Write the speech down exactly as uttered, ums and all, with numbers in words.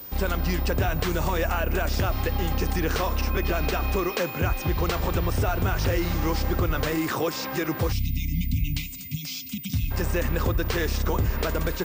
تنم گیر کردن دونه های عرش قبل این که زیر خاک بگندم تو رو عبرت میکنم خودمو سرمش هی رشد میکنم هی خوش یه رو پشت که ذهن خودت کشت کن بعدم به چه